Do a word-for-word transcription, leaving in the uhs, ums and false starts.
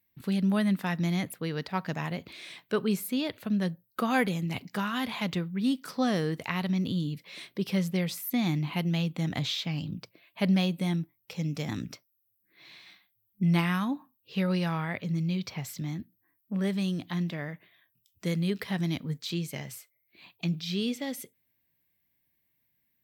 If we had more than five minutes, we would talk about it. But we see it from the garden that God had to reclothe Adam and Eve because their sin had made them ashamed, had made them condemned. Now, here we are in the New Testament, living under the new covenant with Jesus. And Jesus